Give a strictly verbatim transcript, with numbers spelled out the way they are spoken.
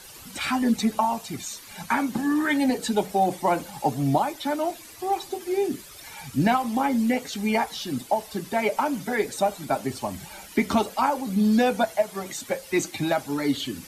talented artists and bringing it to the forefront of my channel for us to view. Now, my next reactions of today, I'm very excited about this one because I would never ever expect this collaboration